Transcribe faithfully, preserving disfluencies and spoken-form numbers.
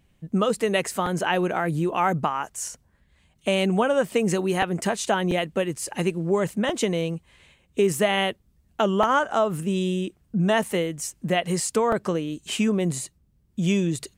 most index funds, I would argue, are bots. And one of the things that we haven't touched on yet, but it's, I think, worth mentioning, is that a lot of the methods that historically humans used